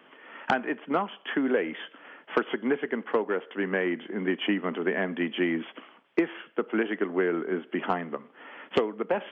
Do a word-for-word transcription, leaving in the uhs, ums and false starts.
And it's not too late for significant progress to be made in the achievement of the M D Gs if the political will is behind them. So the best